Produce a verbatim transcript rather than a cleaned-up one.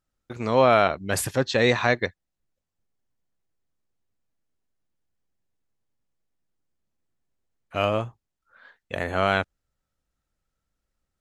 ان هو ما استفادش اي حاجه. اه، يعني هو